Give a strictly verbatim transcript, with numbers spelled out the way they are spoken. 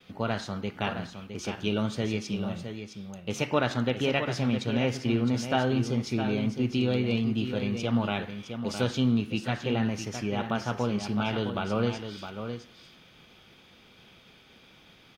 corazón de carne, Ezequiel once diecinueve. Ese corazón de piedra que se menciona describe un estado de insensibilidad intuitiva y de indiferencia moral. Esto significa que la necesidad pasa por encima de los valores